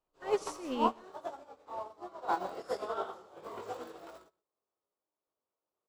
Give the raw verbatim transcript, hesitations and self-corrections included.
I see.